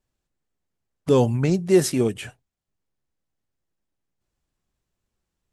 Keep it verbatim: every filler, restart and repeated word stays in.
dos mil dieciocho.